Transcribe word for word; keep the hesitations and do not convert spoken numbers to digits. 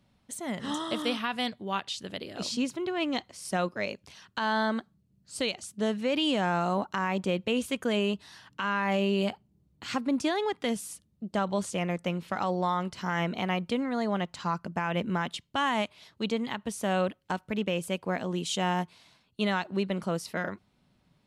listened if they haven't watched the video. She's been doing so great. Um, so yes, the video I did, basically, I have been dealing with this double standard thing for a long time, and I didn't really want to talk about it much, but we did an episode of Pretty Basic where Alicia, you know, we've been close for